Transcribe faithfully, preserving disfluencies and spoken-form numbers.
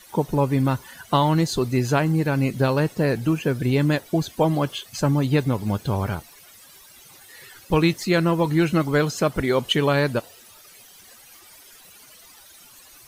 zrakoplovima, a oni su dizajnirani da lete duže vrijeme uz pomoć samo jednog motora. Policija Novog Južnog Velsa priopćila je da